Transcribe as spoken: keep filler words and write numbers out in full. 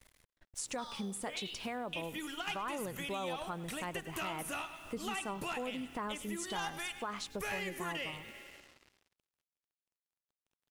struck him such a terrible, like violent video, blow upon the side of the head that he like saw forty thousand stars it, flash before his eyeball.